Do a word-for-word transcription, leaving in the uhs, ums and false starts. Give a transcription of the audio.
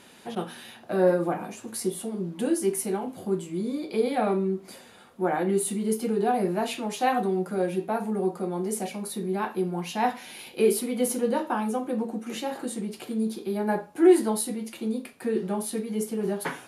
Euh, voilà, je trouve que ce sont deux excellents produits et euh, voilà, le, celui d'Estée Lauder est vachement cher, donc euh, je vais pas vous le recommander, sachant que celui-là est moins cher. Et celui d'Estée Lauder, par exemple, est beaucoup plus cher que celui de Clinique. Et il y en a plus dans celui de Clinique que dans celui d'Estée Lauder.